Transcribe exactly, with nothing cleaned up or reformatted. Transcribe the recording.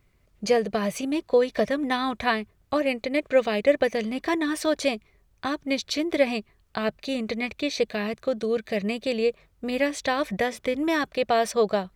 जल्दबाज़ी में कोई कदम न उठाएँ और इंटरनेट प्रोवाइडर बदलने का न सोचें। आप निश्चिंत रहें, आपकी इंटरनेट की शिकायत को दूर करने के लिए मेरा स्टाफ दस दिन में आपके पास होगा।